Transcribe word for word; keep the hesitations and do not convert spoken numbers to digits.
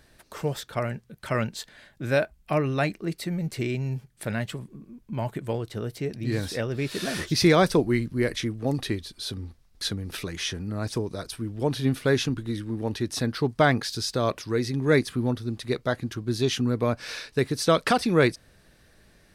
cross-current currents that are likely to maintain financial market volatility at these yes. elevated levels. You see, I thought we, we actually wanted some some inflation, and I thought that we wanted inflation because we wanted central banks to start raising rates. We wanted them to get back into a position whereby they could start cutting rates.